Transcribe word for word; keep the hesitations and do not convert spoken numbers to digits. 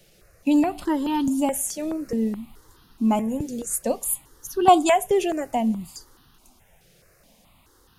Une autre réalisation de Manning Lee Stokes sous l'alias de Jonathan Lee.